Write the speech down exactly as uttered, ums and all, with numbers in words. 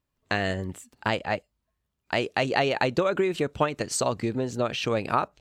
And I, I, I, I, I don't agree with your point that Saul Goodman's not showing up.